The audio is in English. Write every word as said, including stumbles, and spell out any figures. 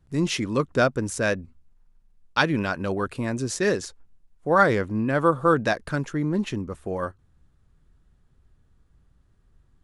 Then she looked up and said, "I do not know where Kansas is, for I have never heard that country mentioned before."